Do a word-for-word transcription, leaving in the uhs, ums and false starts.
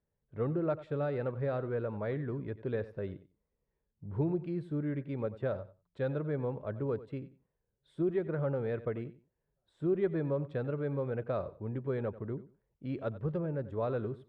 రెండు లక్షల ఎనభై ఆరు వేల మైళ్ళు ఎత్తులేస్తాయి. భూమికి సూర్యుడికి మధ్య చంద్రబింబం అడ్డు వచ్చి సూర్యగ్రహణం ఏర్పడి సూర్యబింబం చంద్రబింబం వెనుక ఉండిపోయినప్పుడు ఈ అద్భుతమైన జ్వాలలు